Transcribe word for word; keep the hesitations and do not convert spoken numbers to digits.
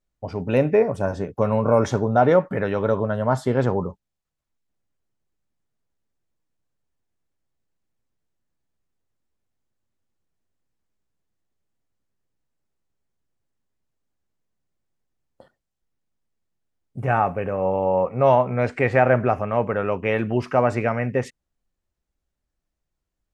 o suplente, o sea, sí, con un rol secundario, pero yo creo que un año más sigue seguro. Ya, pero no, no es que sea reemplazo, no, pero lo que él busca básicamente es